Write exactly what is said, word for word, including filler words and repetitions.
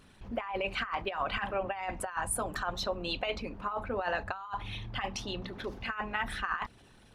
ได้เลยค่ะเดี๋ยวทางโรงแรมจะส่งคำชมนี้ไปถึงพ่อครัวแล้วก็ทางทีมทุกๆท่านนะคะ